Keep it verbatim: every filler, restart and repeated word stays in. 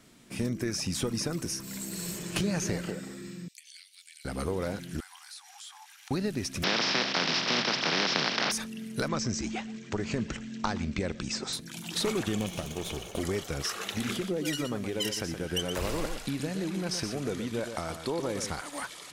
Gentes y suavizantes. ¿Qué hacer? La lavadora, luego de su uso, puede destinarse a distintas tareas en la casa. La más sencilla, por ejemplo, a limpiar pisos. Solo llena tambos o cubetas, dirigiendo a ellos la manguera de salida de la lavadora y dale una segunda vida a toda esa agua.